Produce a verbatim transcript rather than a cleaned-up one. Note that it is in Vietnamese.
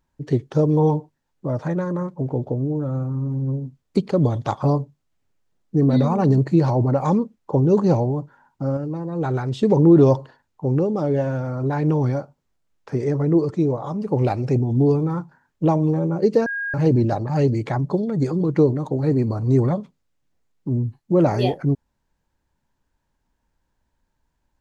thịt thơm ngon, và thấy nó nó cũng cũng cũng ờ, ít cái bệnh tật hơn. Nhưng mà đó là Ừ. những khí hậu mà nó ấm, còn nếu khí hậu ờ, nó nó lạnh lạnh xíu vẫn nuôi được. Còn nếu mà gà lai nồi á thì em phải nuôi ở khi mà ấm, chứ còn lạnh thì mùa mưa nó lông nó, nó ít á, nó hay bị lạnh, nó hay bị cảm cúm, nó dưỡng môi trường nó cũng hay bị bệnh nhiều lắm. Ừ. Với lại Dạ. anh